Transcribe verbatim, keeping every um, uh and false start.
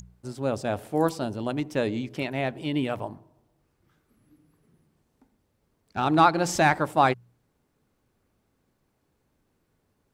as well. So I have four sons, and let me tell you, you can't have any of them. I'm not going to sacrifice